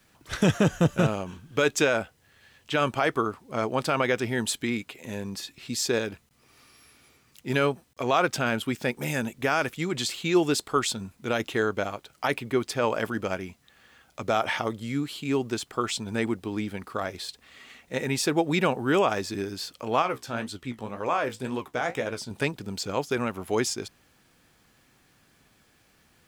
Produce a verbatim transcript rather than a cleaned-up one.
um, but uh, John Piper, uh, one time I got to hear him speak, and he said, you know, a lot of times we think, man, God, if you would just heal this person that I care about, I could go tell everybody about how you healed this person and they would believe in Christ. And he said, what we don't realize is a lot of times the people in our lives then look back at us and think to themselves, they don't ever voice this,